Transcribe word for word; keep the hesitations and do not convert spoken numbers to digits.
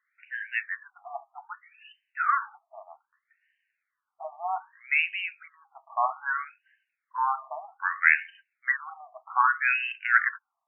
Maybe we need to pause our programs, maybe we need to pause